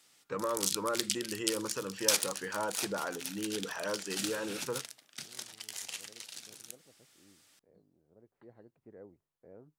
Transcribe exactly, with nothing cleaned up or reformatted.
تمام. والزمالك دي اللي هي مثلا فيها كافيهات كده على النيل وحياة زي دي يعني مثلا. الزمالك الزمالك ما فيهاش ايه، فاهم؟ الزمالك فيها حاجات كتير قوي، فاهم؟